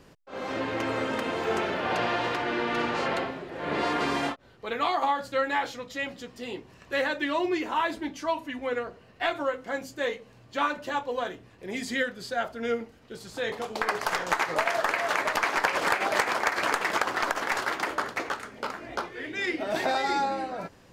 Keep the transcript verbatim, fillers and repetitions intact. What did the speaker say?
But in our hearts, they're a national championship team. They had the only Heisman Trophy winner ever at Penn State, John Cappelletti. And he's here this afternoon just to say a couple words.